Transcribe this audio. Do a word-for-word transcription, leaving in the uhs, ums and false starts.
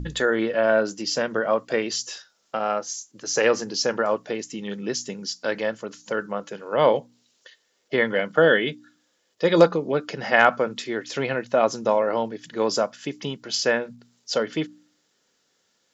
inventory as December outpaced, uh, the sales in December outpaced the new listings again for the third month in a row here in Grand Prairie. Take a look at what can happen to your three hundred thousand dollar home if it goes up fifteen percent, sorry,